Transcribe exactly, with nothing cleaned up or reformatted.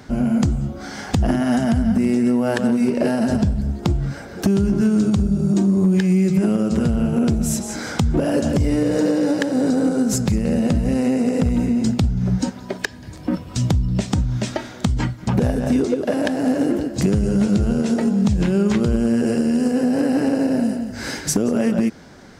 I did what we had to do with others, but years came that you had gone away, so I became